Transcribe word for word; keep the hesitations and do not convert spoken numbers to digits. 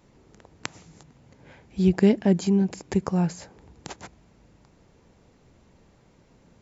егэ одиннадцатый класс